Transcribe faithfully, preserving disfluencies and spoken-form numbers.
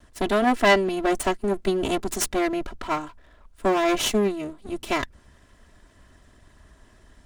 So don't offend me by talking of being able to spare me, Papa, for I assure you, you can't.